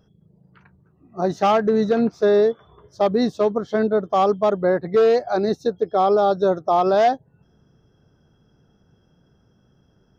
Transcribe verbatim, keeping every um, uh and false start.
Hisar division से सभी सौ परसेंट हड़ताल पर बैठ गए। अनिश्चितकाल आज हड़ताल है।